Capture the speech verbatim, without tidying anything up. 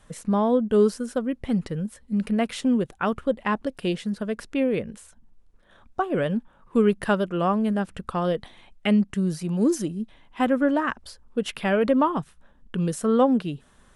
small doses of repentance in connection with outward applications of experience. Byron, who recovered long enough to call it enthusiasmusi, had a relapse which carried him off to Missolonghi,